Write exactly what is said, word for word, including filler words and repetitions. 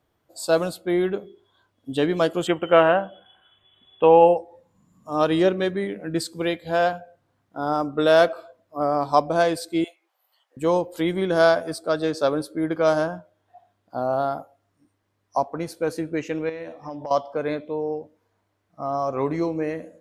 Seven speed जे B Microshift का है। तो रियर में भी डिस्क ब्रेक है, ब्लैक हब है इसकी। जो फ्री व्हील है इसका जो सेवन स्पीड का है। आ, अपनी स्पेसिफिकेशन में हम बात करें तो रोडियो में